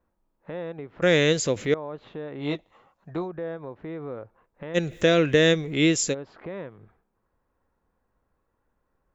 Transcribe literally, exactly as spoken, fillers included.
And if friends of yours share it, do them a favor and tell them it's a scam.